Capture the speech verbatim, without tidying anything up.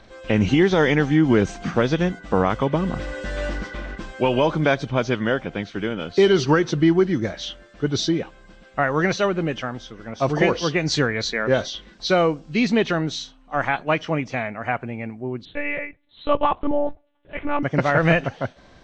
And here's our interview with President Barack Obama. Well, welcome back to Pod Save America. Thanks for doing this. It is great to be with you guys. Good to see you. All right, we're going to start with the midterms. So we're going to. Of we're course, getting, we're getting serious here. Yes. So these midterms are ha- like twenty ten are happening in, we would say, a suboptimal economic environment.